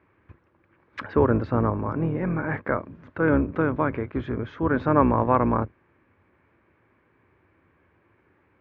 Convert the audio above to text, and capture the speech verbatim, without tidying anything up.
Suurinta sanomaa. Niin, en mä ehkä, toi on, toi on vaikea kysymys. Suurin sanoma on varmaan